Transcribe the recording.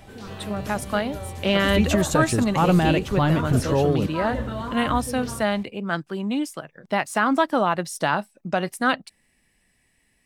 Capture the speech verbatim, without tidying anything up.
to our past clients, and features of course, such as automatic climate control media, and I also send a monthly newsletter. That sounds like a lot of stuff, but it's not